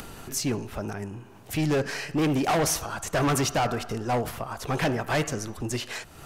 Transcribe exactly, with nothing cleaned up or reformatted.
Beziehungen verneinen. Viele nehmen die Ausfahrt, da man sich dadurch den Lauf wahrt. Man kann ja weitersuchen, sich